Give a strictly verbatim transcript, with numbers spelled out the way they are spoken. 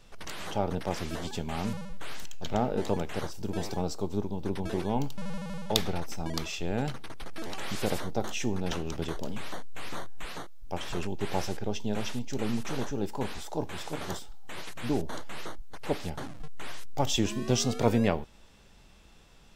Czarny pasek widzicie mam. Dobra, Tomek, teraz w drugą stronę skok, w drugą, w drugą, w drugą. Obracamy się. I teraz mu tak ciulnę, że już będzie po nim. Patrzcie, żółty pasek rośnie, rośnie. Ciulej mu, ciulej, ciulej, w korpus, korpus, korpus. Dół. Kopniak. Patrzcie, już też nas prawie miał.